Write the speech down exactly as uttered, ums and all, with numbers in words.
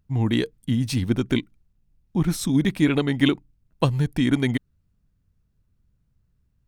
മൂടിയ ഈ ജീവിതത്തിൽ ഒരു സൂര്യകിരണമെങ്കിലും വന്നെത്തിയിരുന്നെങ്കിൽ.